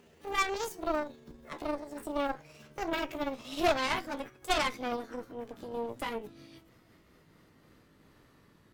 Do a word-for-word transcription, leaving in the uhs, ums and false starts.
Ramjes begon a prototyperen. Dat merken we heel erg, want ik twee jaar geleden gewoon een boekje in de tuin